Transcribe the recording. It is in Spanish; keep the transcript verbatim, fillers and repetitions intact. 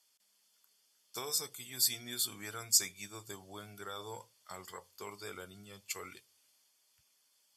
Todos aquellos indios hubieran seguido de buen grado al raptor de la Niña Chole.